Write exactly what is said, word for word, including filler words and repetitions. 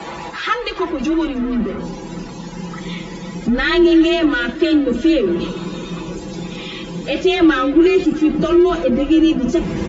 hande koko jogori wulde nange nge ma feeñ no feewi ete ma nguleti fi tolno e degré di